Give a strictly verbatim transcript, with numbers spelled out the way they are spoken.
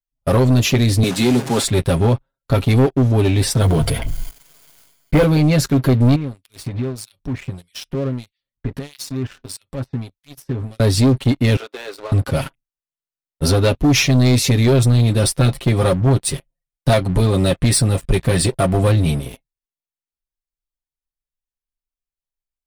ровно через неделю после того, как его уволили с работы. Первые несколько дней он просидел с опущенными шторами, питаясь лишь запасами пиццы в морозилке и ожидая звонка. За допущенные серьезные недостатки в работе, так было написано в приказе об увольнении.